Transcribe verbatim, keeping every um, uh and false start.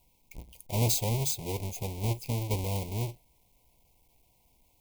Alle Songs wurden von Matthew Bellamy